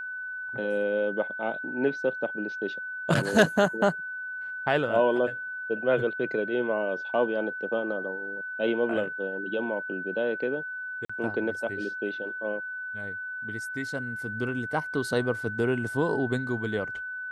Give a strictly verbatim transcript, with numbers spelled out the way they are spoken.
أه بح... ع- نفسي افتح بلاي ستيشن يعني. اه حلوة. والله، في دماغي الفكرة دي مع اصحابي، يعني اتفقنا لو اي مبلغ أي. نجمعه في البداية كده تفتح ممكن بلاي نفتح بلاي ستيشن. ستيشن. اه. أي بلاي ستيشن في الدور اللي تحت، وسايبر في الدور اللي فوق، وبنجو وبلياردو.